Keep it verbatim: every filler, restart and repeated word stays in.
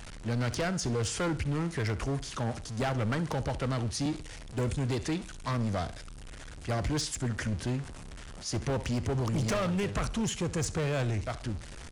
Le Nokian, c'est le seul pneu que je trouve qui, qui garde le même comportement routier d'un pneu d'été en hiver. Puis en plus, si tu peux le clouter, c'est pas pied, pas bruyant. Il t'a emmené partout ce que tu espérais aller. Partout.